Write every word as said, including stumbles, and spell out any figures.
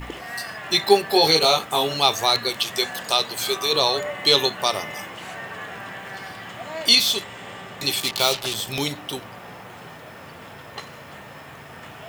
e concorrerá a uma vaga de deputado federal pelo Paraná. Isso tem significados muito